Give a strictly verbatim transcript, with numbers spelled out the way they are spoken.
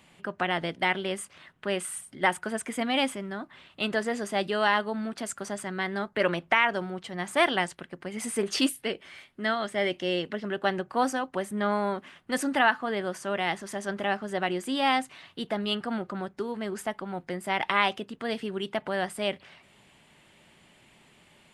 para de darles, pues, las cosas que se merecen, ¿no? Entonces, o sea, yo hago muchas cosas a mano, pero me tardo mucho en hacerlas, porque pues ese es el chiste, ¿no? O sea, de que, por ejemplo, cuando coso, pues no, no es un trabajo de dos horas, o sea, son trabajos de varios días, y también como, como tú, me gusta como pensar, ay, ¿qué tipo de figurita puedo hacer?